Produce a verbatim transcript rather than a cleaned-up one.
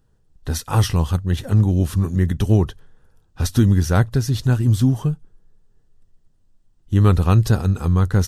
Das Arschloch hat mich angerufen und mir gedroht. Hast du ihm gesagt, dass ich nach ihm suche?« Jemand rannte an Amakas